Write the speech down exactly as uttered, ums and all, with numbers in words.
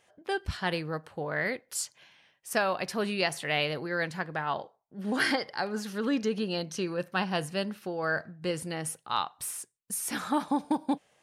the Putty Report. So I told you yesterday that we were going to talk about what I was really digging into with my husband for business ops. So